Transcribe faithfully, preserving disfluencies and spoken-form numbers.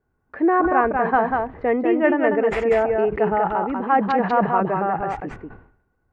खना प्रान्तः चण्डीगढनगरस्य एकः अविभाज्यः भागः अस्ति।